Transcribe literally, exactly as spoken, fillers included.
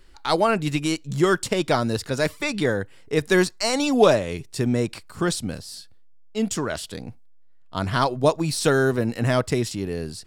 I wanted you to get your take on this because I figure if there's any way to make Christmas interesting on how what we serve and, and how tasty it is,